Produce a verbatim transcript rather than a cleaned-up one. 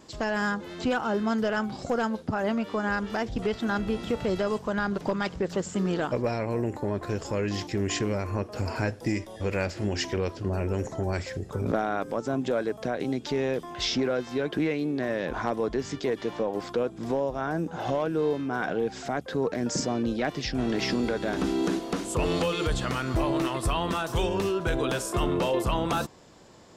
دارم توی آلمان دارم خودم رو پاره میکنم بلکه بتونم یکی رو پیدا بکنم به کمک بفرستیم ایران. به هر حال اون کمک‌های خارجی که میشه به هر حال تا حدی به رفع مشکلات مردم کمک میکنه. و بازم جالبتر اینه که شیرازی‌ها توی این حوادثی که اتفاق افتاد واقعا حال و معرفت و انسانیتشون رو نشون دادن. سنبل به چمن با ناز آمد، گل به گلستان باز آمد.